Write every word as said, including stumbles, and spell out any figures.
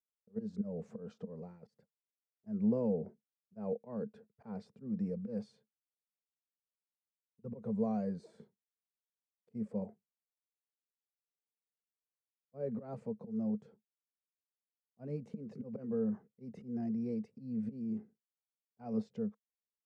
there is no first or last. And lo, thou art passed through the abyss. The Book of Lies, Kifo. Biographical note. On eighteenth November eighteen ninety-eight E V, Alistair